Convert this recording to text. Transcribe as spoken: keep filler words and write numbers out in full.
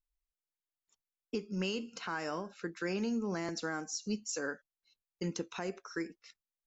It made tile for draining the lands around Sweetser into Pipe Creek.